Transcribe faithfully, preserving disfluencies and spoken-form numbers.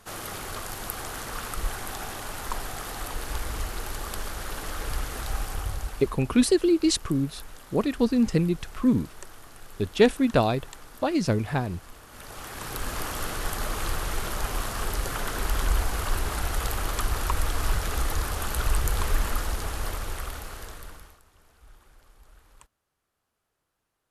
It conclusively disproves what it was intended to prove, that Geoffrey died by his own hand.